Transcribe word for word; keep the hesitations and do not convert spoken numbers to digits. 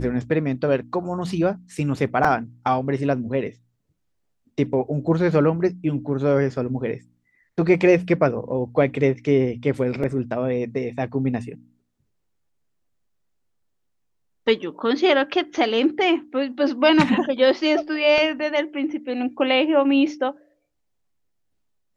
hacer un experimento a ver cómo nos iba si nos separaban a hombres y las mujeres. Tipo, un curso de solo hombres y un curso de solo mujeres. ¿Tú qué crees que pasó? ¿O cuál crees que, que fue el resultado de, de esa combinación? Pues yo considero que excelente. Pues, pues bueno, porque yo sí estudié desde el principio en un colegio mixto